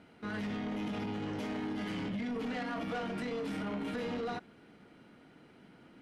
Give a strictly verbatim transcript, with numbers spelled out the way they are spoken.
You never did something like